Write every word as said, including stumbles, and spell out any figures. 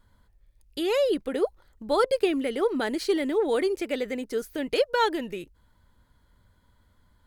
AI ఇప్పుడు board గేమ్లలో మనుషులను ఓడించగలదని చూస్తుంటే బాగుంది.